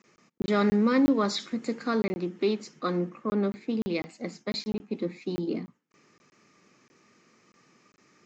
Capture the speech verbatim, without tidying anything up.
John Money was critical in debates on chronophilias, especially pedophilia.